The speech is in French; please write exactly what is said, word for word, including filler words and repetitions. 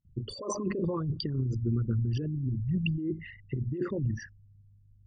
trois cent quatre-vingt-quinze de Madame Jeanine Dubié est défendu.